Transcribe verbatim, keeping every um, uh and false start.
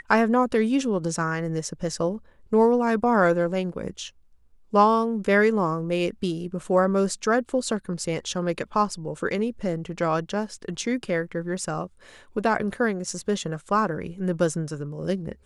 I have not their usual design in this epistle, nor will I borrow their language. Long, very long may it be before a most dreadful circumstance shall make it possible for any pen to draw a just and true character of yourself without incurring the suspicion of flattery in the bosoms of the malignant.